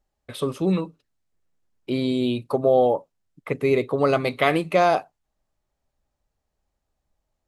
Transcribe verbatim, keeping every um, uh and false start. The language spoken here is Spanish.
Souls uno y como, ¿qué te diré? Como la mecánica